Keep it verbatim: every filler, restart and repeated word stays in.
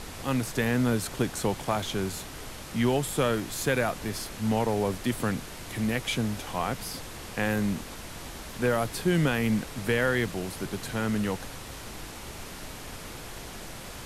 understand those clicks or clashes, you also set out this model of different connection types, and there are two main variables that determine your